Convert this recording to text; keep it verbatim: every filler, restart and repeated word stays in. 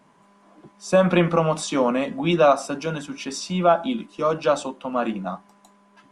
Sempre in Promozione, guida la stagione successiva il Chioggia Sottomarina.